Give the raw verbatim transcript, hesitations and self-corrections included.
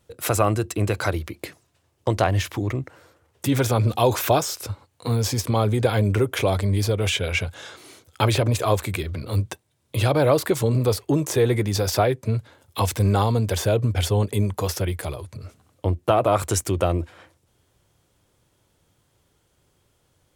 versandet in der Karibik. Und deine Spuren? Die versanden auch fast. Und es ist mal wieder ein Rückschlag in dieser Recherche. Aber ich habe nicht aufgegeben. Und ich habe herausgefunden, dass unzählige dieser Seiten auf den Namen derselben Person in Costa Rica lauten. Und da dachtest du dann,